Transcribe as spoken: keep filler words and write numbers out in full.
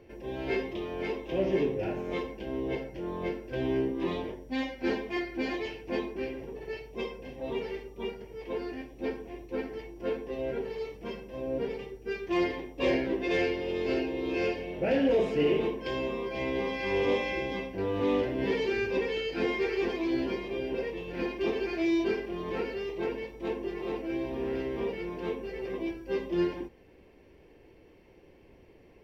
Changez de place. Balancez.